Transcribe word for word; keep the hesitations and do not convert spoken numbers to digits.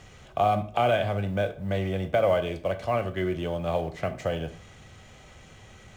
Um, I don't have any maybe any better ideas, but I kind of agree with you on the whole tramp trailer